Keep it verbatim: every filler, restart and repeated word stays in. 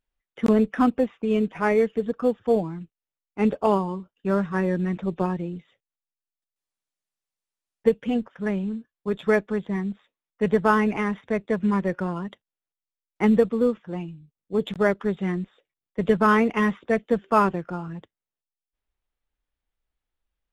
to encompass the entire physical form and all your higher mental bodies. The pink flame, which represents the divine aspect of Mother God, and the blue flame, which represents the divine aspect of Father God.